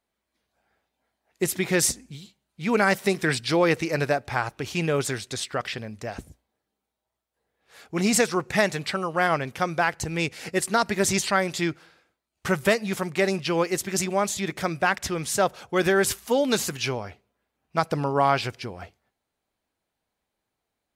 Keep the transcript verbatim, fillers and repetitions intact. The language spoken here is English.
It's because you and I think there's joy at the end of that path, but he knows there's destruction and death. When he says repent and turn around and come back to me, it's not because he's trying to prevent you from getting joy. It's because he wants you to come back to himself where there is fullness of joy, not the mirage of joy.